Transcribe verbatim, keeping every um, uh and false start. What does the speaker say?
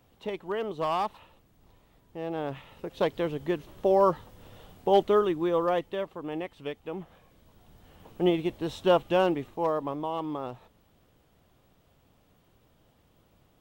Take rims off, and uh, looks like there's a good four bolt early wheel right there for my next victim. I need to get this stuff done before my mom uh,